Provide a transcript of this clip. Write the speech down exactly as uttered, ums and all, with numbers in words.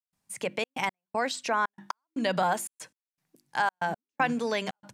skipping and a horse-drawn omnibus uh, trundling up